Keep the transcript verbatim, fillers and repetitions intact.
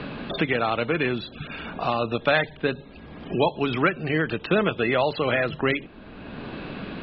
to get out of it is uh, the fact that what was written here to Timothy also has great